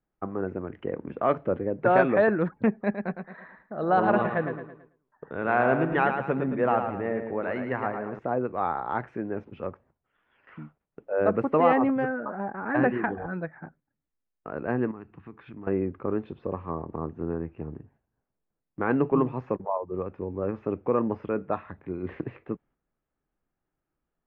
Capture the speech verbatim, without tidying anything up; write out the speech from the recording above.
اما انا زملكاوي مش اكتر، كان طب تخلف. حلو. والله حركة والله حلوة. انا انا مني عارف اسامي مين بيلعب هناك ولا اي حاجه، انا بس عايز ابقى عكس الناس مش اكتر. أه طب بس كنت طبعا يعني ما اتفق معاك. عندك الاهلي حق، ما عندك حق. الاهلي ما يتفقش ما يتقارنش بصراحه مع الزمالك يعني، مع انه كله محصل بعض دلوقتي والله. اصلا الكره المصريه تضحك ال-